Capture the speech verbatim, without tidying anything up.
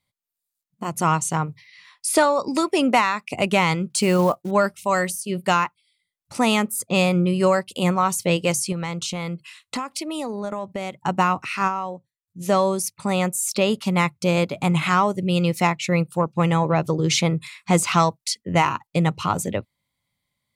That's awesome. So looping back again to workforce, you've got plants in New York and Las Vegas, you mentioned. Talk to me a little bit about how those plants stay connected and how the Manufacturing four point oh revolution has helped that in a positive way.